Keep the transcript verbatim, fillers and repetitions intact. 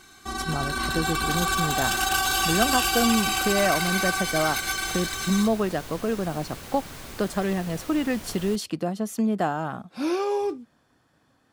마음을 다독여주곤 했습니다. 물론 가끔 그의 어머니가 찾아와 그의 뒷목을 잡고 끌고 나가셨고 또 저를 향해 소리를 지르시기도 하셨습니다.